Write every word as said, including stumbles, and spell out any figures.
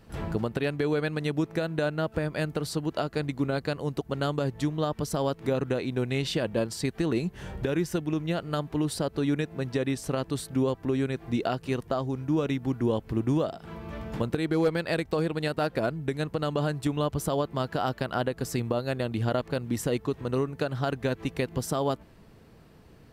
Kementerian B U M N menyebutkan dana P M N tersebut akan digunakan untuk menambah jumlah pesawat Garuda Indonesia dan Citylink dari sebelumnya enam puluh satu unit menjadi seratus dua puluh unit di akhir tahun dua ribu dua puluh dua. Menteri B U M N Erick Thohir menyatakan dengan penambahan jumlah pesawat maka akan ada keseimbangan yang diharapkan bisa ikut menurunkan harga tiket pesawat.